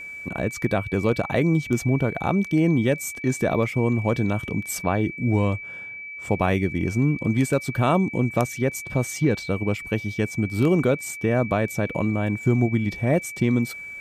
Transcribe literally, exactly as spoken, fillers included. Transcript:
als gedacht. Der sollte eigentlich bis Montagabend gehen, jetzt ist er aber schon heute Nacht um zwei Uhr vorbei gewesen. Und wie es dazu kam und was jetzt passiert, darüber spreche ich jetzt mit Sören Götz, der bei Zeit Online für Mobilitätsthemen